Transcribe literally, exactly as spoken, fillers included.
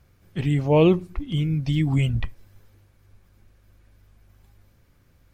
Revolved in the wind.